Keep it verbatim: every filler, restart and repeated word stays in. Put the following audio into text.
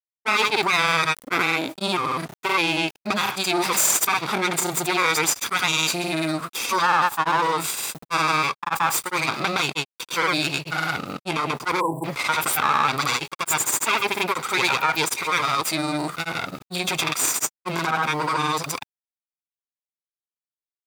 right, right, you know, they Matthew has spent hundreds of years trying to kill off all of the offspring that might carry, um, you know, the brogue and pass on. Like, that's, I think, a pretty obvious parallel to um, eugenics in the modern world.